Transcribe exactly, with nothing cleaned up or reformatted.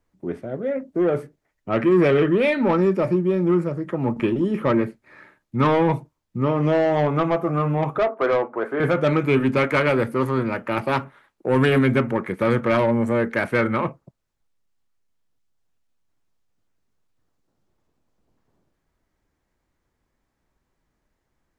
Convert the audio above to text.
Pues a ver, tú, as- aquí se ve bien bonito, así bien dulce, así como que, híjoles, no, no, no, no mato una mosca, pero pues sí, exactamente evitar que haga destrozos en la casa, obviamente porque está desesperado, no sabe qué hacer, ¿no?